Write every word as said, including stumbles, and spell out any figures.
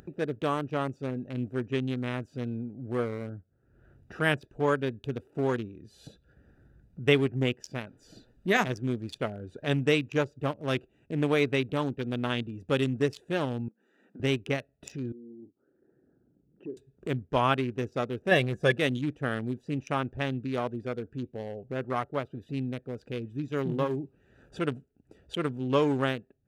think that if Don Johnson and Virginia Madsen were transported to the forties, they would make sense yeah. as movie stars. And they just don't, like, in the way they don't in the nineties. But in this film, they get to just embody this other thing. It's, again, U-turn. We've seen Sean Penn be all these other people. Red Rock West, we've seen Nicolas Cage. These are mm-hmm. low, sort of, sort of low-rent